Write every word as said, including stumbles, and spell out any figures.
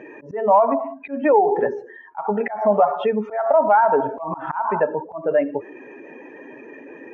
dezenove que o de outras. A publicação do artigo foi aprovada de forma rápida por conta da importância